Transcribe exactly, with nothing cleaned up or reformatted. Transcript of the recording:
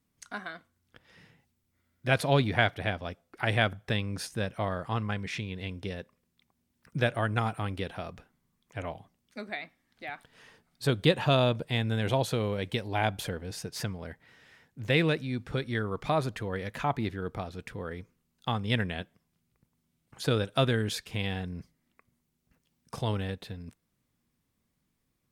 Uh-huh. That's all you have to have. Like, I have things that are on my machine in Git that are not on GitHub at all. Okay, yeah. So GitHub, and then there's also a GitLab service that's similar. They let you put your repository, a copy of your repository, on the internet so that others can clone it and